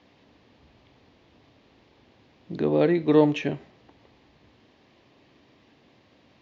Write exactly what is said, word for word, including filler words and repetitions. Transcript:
говори громче